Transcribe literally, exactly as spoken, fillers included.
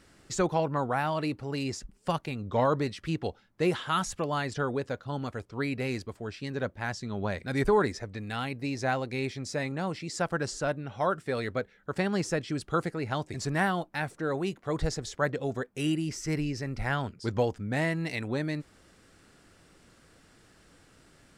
So-called morality police, fucking garbage people. They hospitalized her with a coma for three days before she ended up passing away. Now, the authorities have denied these allegations, saying, no, she suffered a sudden heart failure, but her family said she was perfectly healthy. And so now, after a week, protests have spread to over eighty cities and towns, with both men and women